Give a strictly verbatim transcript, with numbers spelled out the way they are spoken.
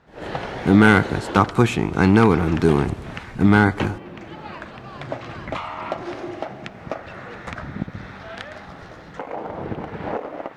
America, stop pushing. I know what I'm doing. America.